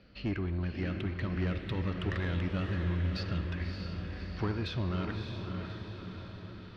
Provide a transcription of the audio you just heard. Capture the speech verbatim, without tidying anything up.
Giro inmediato y cambiar toda tu realidad en un instante. Puede sonar